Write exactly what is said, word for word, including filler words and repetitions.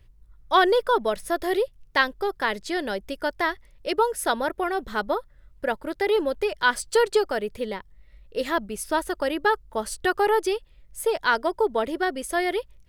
ଅନେକ ବର୍ଷ ଧରି ତାଙ୍କ କାର୍ଯ୍ୟ ନୈତିକତା ଏବଂ ସମର୍ପଣ ଭାବ ପ୍ରକୃତରେ ମୋତେ ଆଶ୍ଚର୍ଯ୍ୟ କରିଥିଲା। ଏହା ବିଶ୍ୱାସ କରିବା କଷ୍ଟକର ଯେ ସେ ଆଗକୁ ବଢ଼ିବା ବିଷୟରେ